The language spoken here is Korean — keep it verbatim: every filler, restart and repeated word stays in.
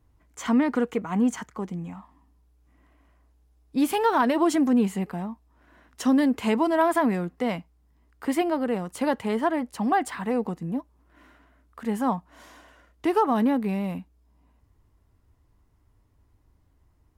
잠을 그렇게 많이 잤거든요. 이 생각 안 해보신 분이 있을까요? 저는 대본을 항상 외울 때 그 생각을 해요. 제가 대사를 정말 잘 외우거든요. 그래서 내가 만약에